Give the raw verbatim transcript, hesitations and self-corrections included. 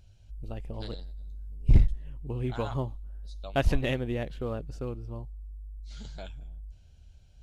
Like all the Woolly Ball. Ah, That's the name of the actual episode as well.